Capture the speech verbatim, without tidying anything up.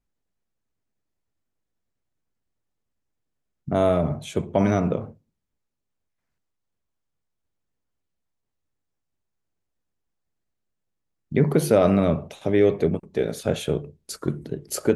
ああ、しょっぱめなんだ。よくさ、あんなの食べようって思って最初作って、作っ